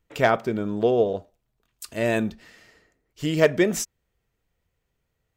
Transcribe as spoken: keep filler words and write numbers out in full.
captain in Lowell, and he had been